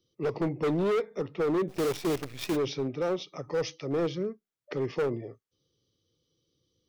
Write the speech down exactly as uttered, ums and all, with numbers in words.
La companyia actualment té les seves oficines centrals a Costa Mesa, Califòrnia.